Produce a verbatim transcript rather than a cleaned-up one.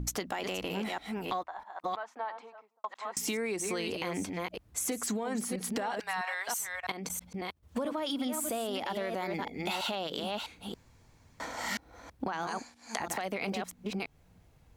by dating, all the must not take yourself too seriously, and six one since that matters. And what do I even say other than hey? Well, that's why they're interested.